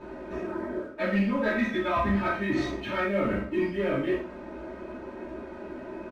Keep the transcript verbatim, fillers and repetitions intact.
And we know that these developing countries, China, India,